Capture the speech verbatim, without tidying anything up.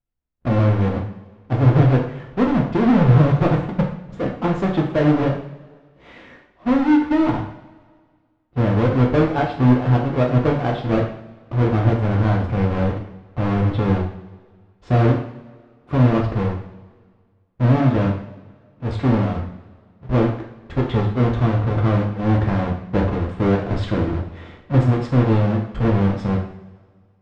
Oh, what am I doing in my life? I'm such a failure. Holy crap! Yeah, we're, we're both actually having, like, we're both actually like holding our heads in our hands, going like, O M G. So, from the article, Ninja, the streamer, broke Twitch's all-time concurrent U K record for a stream. This is excluding tournaments and